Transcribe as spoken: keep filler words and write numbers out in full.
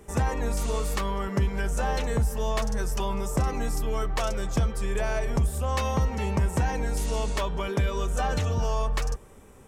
Зайне слов, снова меня занесло. Я словно сам не свой, по ночам теряю сон. Меня занесло, поболело, зажило.